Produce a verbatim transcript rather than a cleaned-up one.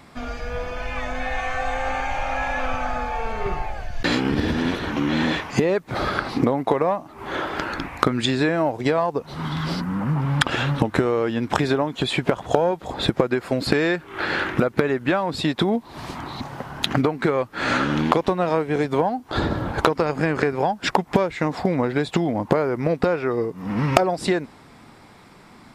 Yep, donc voilà, comme je disais, on regarde. Donc il euh, y a une prise de langue qui est super propre, c'est pas défoncé, la pelle est bien aussi et tout. Donc euh, quand on arrive devant, quand on arrive devant, je coupe pas, je suis un fou, moi je laisse tout, moi, pas le montage euh, à l'ancienne.